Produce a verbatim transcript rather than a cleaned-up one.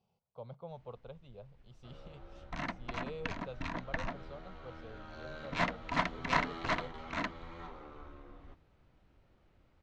Comes como por tres días. Y si y si eres o sea, si son varias personas, pues se divide entre entre seis euros, siete euros.